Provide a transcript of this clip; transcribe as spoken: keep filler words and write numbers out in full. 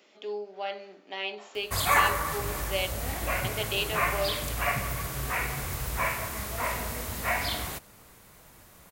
two one nine six five four Z and the date of birth